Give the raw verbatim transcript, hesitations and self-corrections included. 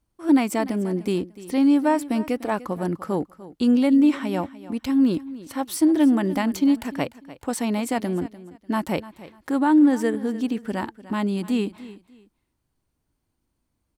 होनाय जादोंमोन दि श्रीनिवास भेंकटराघवनखौ इंलेन्डनि हायाव बिथांनि साबसिन रोंमोन्दांथिनि थाखाय फसायनाय जादोंमोन, नाथाय गोबां नोजोर होगिरिफोरा मानियो दि